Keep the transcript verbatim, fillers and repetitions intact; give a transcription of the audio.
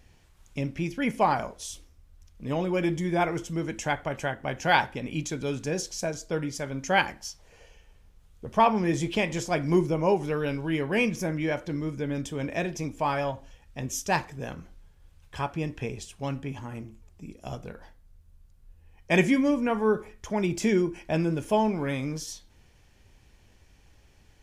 M P three files. And the only way to do that was to move it track by track by track, and each of those discs has thirty-seven tracks. The problem is you can't just like move them over there and rearrange them. You have to move them into an editing file and stack them. Copy and paste, one behind the other. And if you move number twenty-two and then the phone rings,